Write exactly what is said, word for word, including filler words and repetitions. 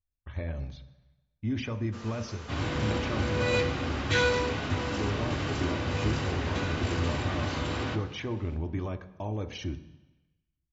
hands. You shall be blessed, and it shall dwell. Your wife will be like a fruitful vine in your house. Your children will be like olive shoots